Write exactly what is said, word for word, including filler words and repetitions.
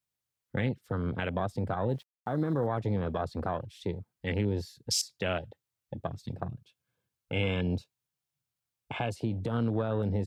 right? From out of Boston College. I remember watching him at Boston College too. And he was a stud at Boston College. And has he done well in his